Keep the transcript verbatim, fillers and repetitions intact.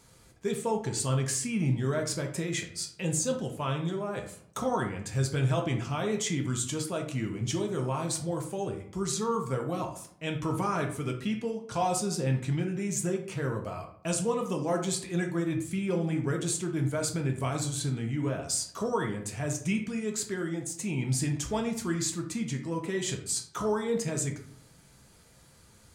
They focus on exceeding your expectations and simplifying your life. Corient has been helping high achievers just like you enjoy their lives more fully, preserve their wealth, and provide for the people, causes, and communities they care about. As one of the largest integrated fee-only registered investment advisors in the U S, Corient has deeply experienced teams in twenty-three strategic locations. Corient has